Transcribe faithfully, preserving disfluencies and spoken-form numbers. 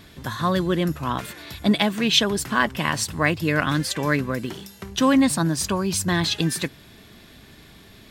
The Hollywood Improv, and every show is podcast right here on Storyworthy. Join us on the Story Smash Instagram.